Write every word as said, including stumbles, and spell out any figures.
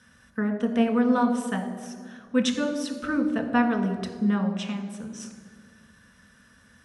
that they were love sets, which goes to prove that Beverly took no chances.